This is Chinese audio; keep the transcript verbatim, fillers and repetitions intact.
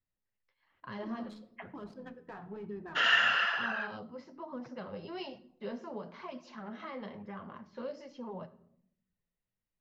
啊，然后就不合适，不合适那个岗位，对吧？呃不是不合适岗位，因为主要是我太强悍了，你知道吗？所有事情我